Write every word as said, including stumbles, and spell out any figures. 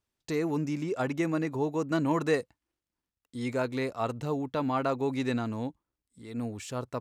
ಅಷ್ಟೇ ಒಂದ್ ಇಲಿ ಅಡ್ಗೆಮನೆಗ್ ಹೋಗೋದ್ನ ನೋಡ್ದೆ. ಈಗಾಗ್ಲೇ ಅರ್ಧ ಊಟ ಮಾಡಾಗೋಗಿದೆ ನಾನು, ಏನೂ ಹುಷಾರ್ ತಪ್ಪ